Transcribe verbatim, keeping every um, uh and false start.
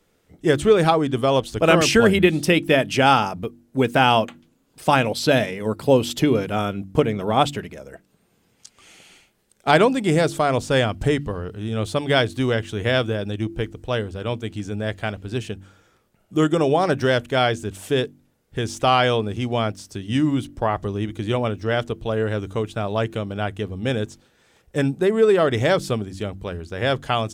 Yeah, it's really how he develops the but current But I'm sure players. He didn't take that job without final say or close to it on putting the roster together. I don't think he has final say on paper. You know, some guys do actually have that, and they do pick the players. I don't think he's in that kind of position. They're going to want to draft guys that fit his style and that he wants to use properly, because you don't want to draft a player, have the coach not like him, and not give him minutes. And they really already have some of these young players. They have Collins